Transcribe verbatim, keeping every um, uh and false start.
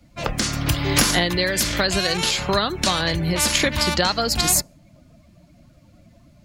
And there's President Trump on his trip to Davos to